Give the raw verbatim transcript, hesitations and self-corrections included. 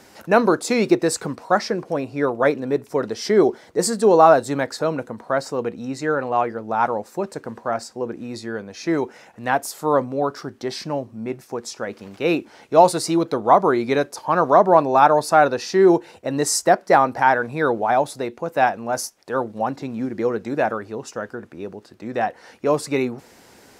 Number two, you get this compression point here right in the midfoot of the shoe. This is to allow that ZoomX foam to compress a little bit easier and allow your lateral foot to compress a little bit easier in the shoe. And that's for a more traditional midfoot striking gait. You also see with the rubber, you get a ton of rubber on the lateral side of the shoe and this step down pattern here. Why else do they put that unless they're wanting you to be able to do that or a heel striker to be able to do that? You also get a